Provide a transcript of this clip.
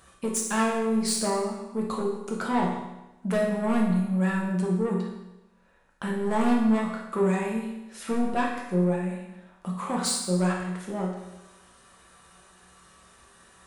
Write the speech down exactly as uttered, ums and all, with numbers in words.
Its ivory star recalled the car, then winding round the wood, and lime rock grey threw back the ray across the rapid flood.